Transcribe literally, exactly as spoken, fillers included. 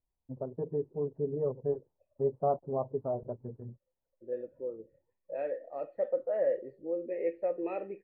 निकलते थे स्कूल के लिए और फिर एक साथ वापस आया करते थे। बिल्कुल। यार अच्छा, पता है स्कूल में एक साथ मार भी